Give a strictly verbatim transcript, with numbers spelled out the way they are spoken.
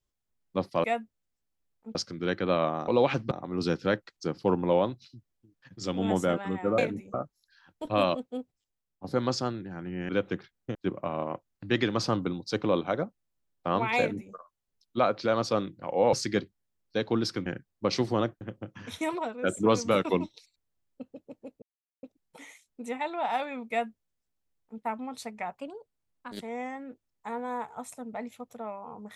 لف على بجد اسكندريه كده، ولا واحد بقى عملوا زي تراك زي فورمولا واحد زي ما هم بيعملوا مثلا كده عادي. اه عارفين مثلا يعني اللي بتجري تبقى بيجري مثلا بالموتوسيكل ولا حاجه، تمام، تلاقي وعادي لا تلاقي مثلا اه بس جري، تلاقي كل اسكندريه بشوفه هناك يا نهار الراس اسود بقى كله. دي حلوة قوي بجد. انت عموما شجعتني عشان انا اصلا بقالي فترة